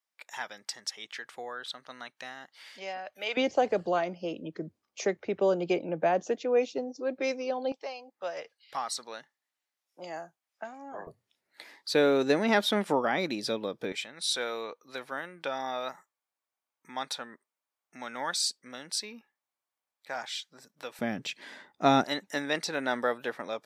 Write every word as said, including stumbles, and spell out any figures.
have intense hatred for or something like that. Yeah, maybe it's like a blind hate and you could trick people into getting into bad situations would be the only thing, but... Possibly. Yeah. Oh. So then we have some varieties of love potions. So the Vern da Montmorency, gosh, the, the French, uh, in, invented a number of different love